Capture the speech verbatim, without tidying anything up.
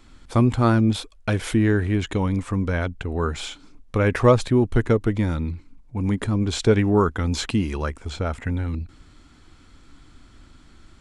Sometimes I fear he is going from bad to worse, but I trust he will pick up again when we come to steady work on ski like this afternoon.